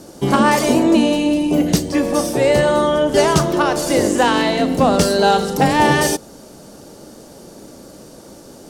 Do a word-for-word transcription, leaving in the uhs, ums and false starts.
Hiding need to fulfill their heart's desire for love's past.